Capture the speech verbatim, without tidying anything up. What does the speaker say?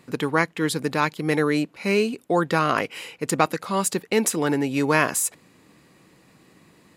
The directors of the documentary Pay or Die. It's about the cost of insulin in the U S